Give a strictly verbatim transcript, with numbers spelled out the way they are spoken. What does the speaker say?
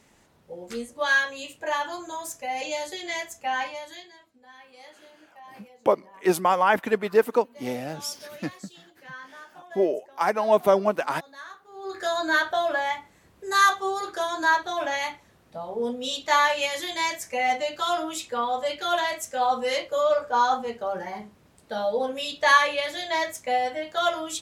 Uwizgłami w prawą noskę, jeżynecka, jeżynewna, jeżynka, jeżynka. But is my life going to be difficult? Yes. Well, I don't know if I want to. I... Na pole, na pólko, na pole. To un mi ta jeżyneckę, wykoluśko, wykolecko, wykulko, wykole. To un mi ta jeżyneckę, wykoluśko.